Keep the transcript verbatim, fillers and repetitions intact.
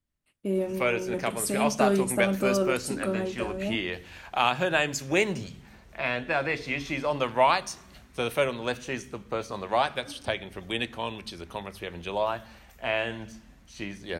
photos in a couple of minutes. I'll start talking about the first person and then she'll appear. Uh, her name's Wendy. And now there she is. She's on the right. So the photo on the left, she's the person on the right. That's taken from WinterCon, which is a conference we have in July. And she's, yeah,